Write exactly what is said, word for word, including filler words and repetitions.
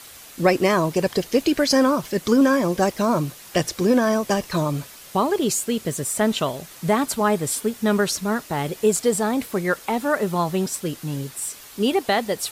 Right now, get up to fifty percent off at Blue Nile dot com. That's Blue Nile dot com. Quality sleep is essential. That's why the Sleep Number Smart Bed is designed for your ever-evolving sleep needs. Need a bed that's